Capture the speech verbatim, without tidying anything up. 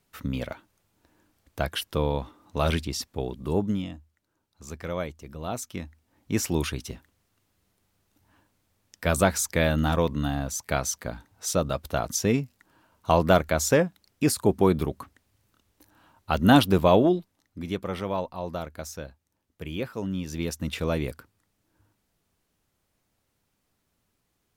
мира. Так что ложитесь поудобнее, закрывайте глазки и слушайте. Казахская народная сказка с адаптацией «Алдар Касе и скупой друг». Однажды в аул, где проживал Алдар Касе, приехал неизвестный человек.